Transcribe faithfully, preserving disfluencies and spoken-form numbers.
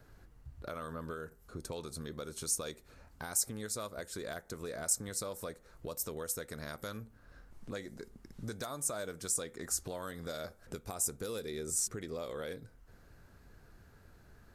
I don't remember who told it to me, but it's just like asking yourself, actually actively asking yourself, like, what's the worst that can happen? Like, the, the downside of just like exploring the, the possibility is pretty low, right?